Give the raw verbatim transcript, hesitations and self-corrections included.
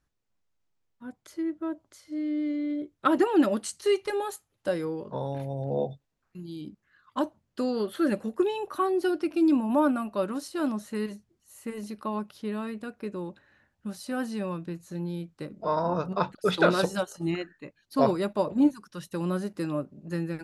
バチバチ、あ、でもね、落ち着いてましたよ。ああ。に、あと、そうですね、国民感情的にも、まあ、なんかロシアのせい政治家は嫌いだけど、ロシア人は別にって、ああ、あ、そしたら、そ同じだしねって。そう、あ。やっぱ民族として同じっていうのは全然